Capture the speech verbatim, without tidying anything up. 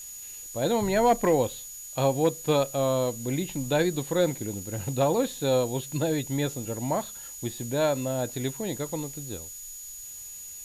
Поэтому у меня вопрос. А вот а, лично Давиду Френкелю, например, удалось а, установить мессенджер Мах у себя на телефоне, как он это делал?